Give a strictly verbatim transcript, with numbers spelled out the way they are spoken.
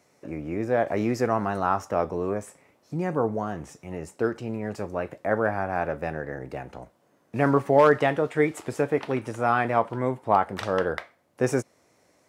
You use it. I use it on my last dog, Lewis. He never once in his thirteen years of life ever had had a veterinary dental. Number four, dental treats specifically designed to help remove plaque and tartar. This is